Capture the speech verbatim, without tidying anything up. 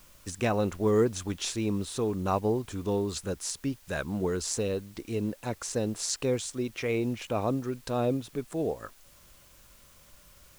His gallant words, which seemed so novel to those that speak them, were said in accents scarcely changed a hundred times before.